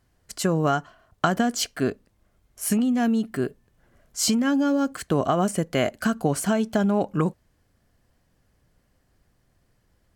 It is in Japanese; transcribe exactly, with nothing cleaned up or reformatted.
府庁は足立区、杉並区、品川区と合わせて過去最多のろく